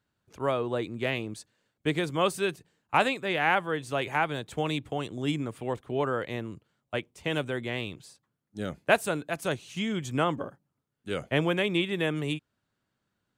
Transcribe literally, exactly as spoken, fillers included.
throw late in games because most of it, I think they average like having a twenty point lead in the fourth quarter in like ten of their games. Yeah, that's a that's a huge number. Yeah, and when they needed him, he